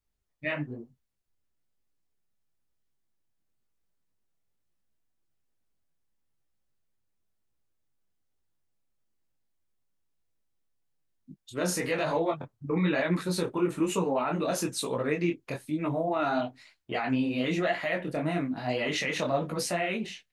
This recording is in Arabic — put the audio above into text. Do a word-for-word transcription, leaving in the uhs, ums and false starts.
جامد. مش بس كده، هو في يوم من الايام خسر كل فلوسه. هو عنده اسيتس اوريدي تكفيه ان هو يعني يعيش بقى حياته تمام، هيعيش عيشه ضنك بس هيعيش.